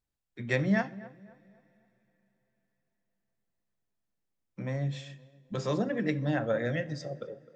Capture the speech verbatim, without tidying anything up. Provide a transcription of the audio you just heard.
الجميع. ماشي، بس اظن بالاجماع بقى، جميع دي صعبه قوي.